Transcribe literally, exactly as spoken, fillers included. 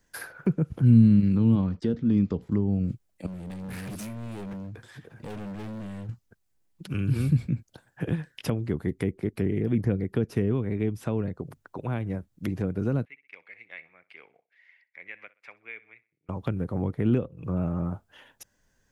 Ừm, đúng rồi, chết liên tục luôn. Em đang review em Elden Ring nè. Ừ. Trong kiểu cái cái cái cái bình thường cái cơ chế của cái game show này cũng cũng hay nhỉ. Bình thường tôi rất là thích kiểu cái hình ảnh mà kiểu cái nhân vật trong game ấy nó cần phải có một cái lượng ờ,